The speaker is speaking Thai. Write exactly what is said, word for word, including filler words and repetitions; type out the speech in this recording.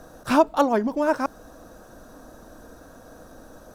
ครับอร่อยมากๆครับ